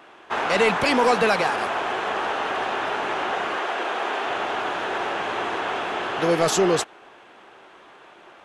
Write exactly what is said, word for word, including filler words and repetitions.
Ed è il primo gol della gara. Doveva solo